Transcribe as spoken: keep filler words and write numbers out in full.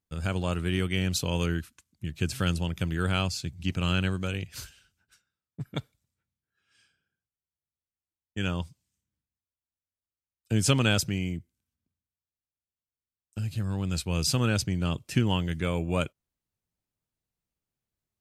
have a lot of video games, so all their your kids' friends want to come to your house, so you can keep an eye on everybody. You know, I mean, someone asked me, I can't remember when this was. Someone asked me not too long ago what